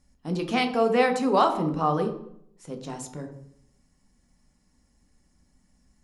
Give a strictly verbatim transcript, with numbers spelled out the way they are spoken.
"And you can't go there too often, Polly," said Jasper.